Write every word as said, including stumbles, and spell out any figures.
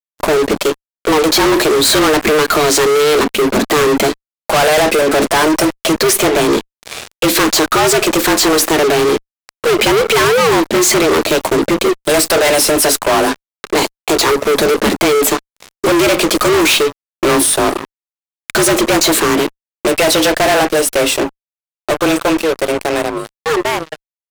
compiti, ma diciamo che non sono la prima cosa né la più importante. Qual è la più importante? Che tu stia bene e faccia cose che ti facciano stare bene. Poi piano piano penseremo anche ai compiti. Io sto bene senza scuola. Beh, è già un punto di partenza. Vuol dire che ti conosci? Non so. Cosa ti piace fare? Mi piace giocare alla PlayStation. Ho pure il computer in camera mia. Ah, bello.